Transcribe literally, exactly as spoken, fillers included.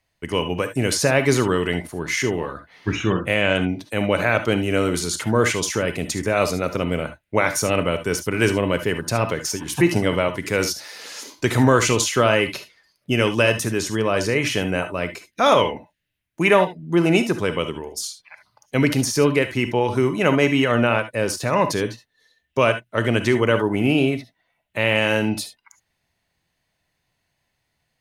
the global, but you know, SAG is eroding for sure. For sure. And and what happened, you know, there was this commercial strike in two thousand. Not that I'm going to wax on about this, but it is one of my favorite topics that you're speaking about, because the commercial strike, you know, led to this realization that like, oh, we don't really need to play by the rules, and we can still get people who, you know, maybe are not as talented, but are going to do whatever we need. And